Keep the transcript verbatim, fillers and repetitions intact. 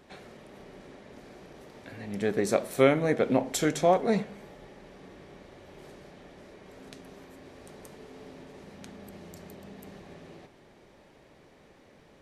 And then you do these up firmly but not too tightly.